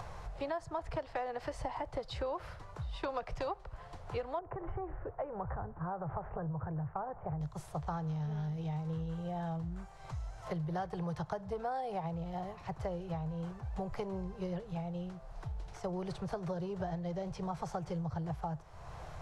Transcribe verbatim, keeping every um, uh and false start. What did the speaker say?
في ناس ما تكلف على نفسها حتى تشوف شو مكتوب، يرمون كل شيء في أي مكان. هذا فصل المخلفات يعني قصة ثانية. يعني في البلاد المتقدمة يعني حتى يعني ممكن يعني يسووا لك مثل ضريبة أن إذا أنت ما فصلتي المخلفات